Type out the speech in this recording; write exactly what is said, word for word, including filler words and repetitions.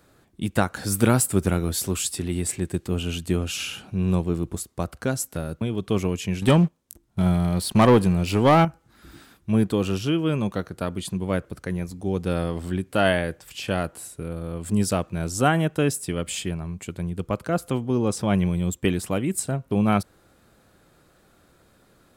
Итак, здравствуй, дорогой слушатель, если ты тоже ждешь новый выпуск подкаста, мы его тоже очень ждем. Смородина жива, мы тоже живы, но, как это обычно бывает под конец года, влетает в чат внезапная занятость, и вообще нам что-то не до подкастов было, с Ваней мы не успели словиться. У нас